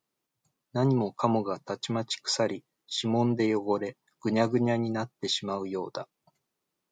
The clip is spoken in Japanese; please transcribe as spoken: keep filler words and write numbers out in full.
何もかもがたちまち腐り、指紋で汚れ、ぐにゃぐにゃになってしまうようだ。